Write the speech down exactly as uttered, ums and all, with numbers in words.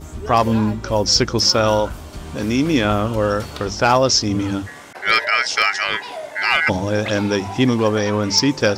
problem called sickle cell anemia or, or thalassemia. And the hemoglobin A one C test